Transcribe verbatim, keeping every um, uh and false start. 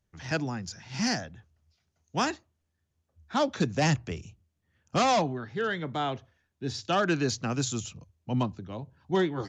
headlines ahead. What? How could that be? Oh, we're hearing about the start of this. Now, this was a month ago. We're, we're